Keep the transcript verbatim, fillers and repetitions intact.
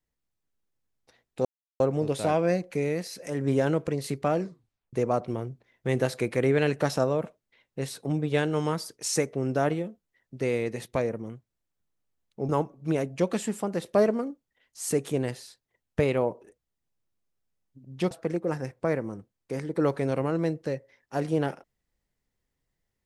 Todo, todo el mundo Total. sabe que es el villano principal de Batman, mientras que Kraven el Cazador es un villano más secundario de, de Spider-Man. No, mira, yo que soy fan de Spider-Man, sé quién es, pero yo las películas de Spider-Man, que es lo que, lo que normalmente alguien, a-